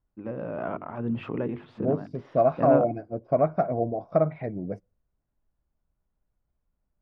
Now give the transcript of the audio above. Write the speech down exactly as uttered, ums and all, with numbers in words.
لا عادل مش قليل في السينما بص يعني. الصراحة يعني هو أنا اتفرجت، هو مؤخرا حلو بس